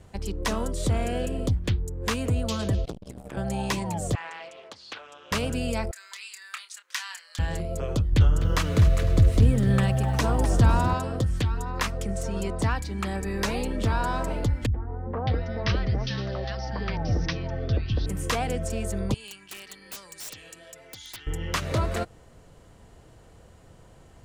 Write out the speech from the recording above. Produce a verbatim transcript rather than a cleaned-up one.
that you don't say. Really wanna pick you from the inside. Maybe I could rearrange the plotline. Feeling like you're closed off. I can see you dodging every raindrop. Instead of teasing me and getting nosed.